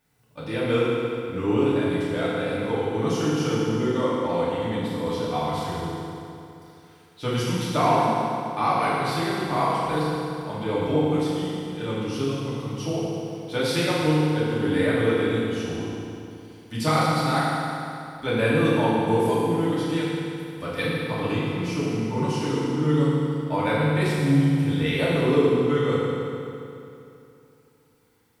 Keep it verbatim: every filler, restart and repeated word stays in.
Og dermed noget af en ekspert, der angår undersøgelse af ulykker og ikke mindst også arbejdssikkerhed. Så hvis du til daglig arbejder med sikkerhed på arbejdspladsen, om det er ombord på et skib, eller om du sidder på et kontor, så er jeg sikker på, at du vil lære noget af denne episode. Vi tager sådan en snak blandt andet om, hvorfor ulykker sker, hvordan havarikommissionen undersøger ulykker, og hvordan man bedst muligt kan lære noget af ulykker